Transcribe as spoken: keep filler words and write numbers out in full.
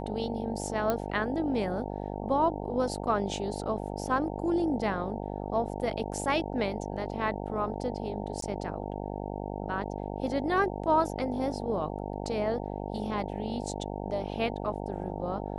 between himself and the mill, Bob was conscious of some cooling down of the excitement that had prompted him to set out. But he did not pause in his walk till he had reached the head of the river,